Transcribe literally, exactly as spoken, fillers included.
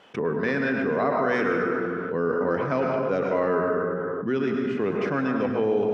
or manage or operate or, or, or help that are really sort of turning the whole